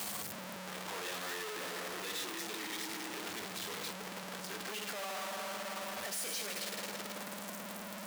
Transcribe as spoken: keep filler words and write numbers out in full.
We got a situation